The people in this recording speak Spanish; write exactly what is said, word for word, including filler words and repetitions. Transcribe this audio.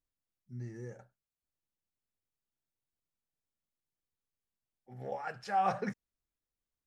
Ni idea. Buah, chaval.